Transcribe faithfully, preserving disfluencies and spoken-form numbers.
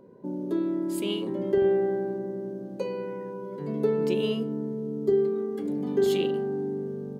C, D, G.